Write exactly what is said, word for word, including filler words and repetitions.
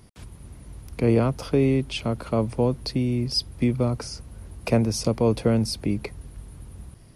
Gayatri Chakravorty Spivaks: Can the Subaltern speak?